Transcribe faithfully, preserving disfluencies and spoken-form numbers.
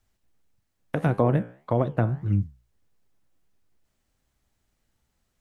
Chắc là có đấy, có bãi tắm. Ừ.